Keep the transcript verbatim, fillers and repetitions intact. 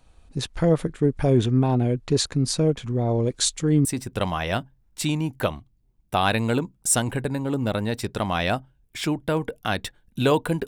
This perfect repose of manner disconcerted Raoul extremely. ചിത്രമായ ചീനി come താരങ്ങളും സംഘടനകളും നിറഞ്ഞ ചിത്രമായ ഷൂട്ട് ഔട്ട് അറ്റ് ലോഖണ്ഡ്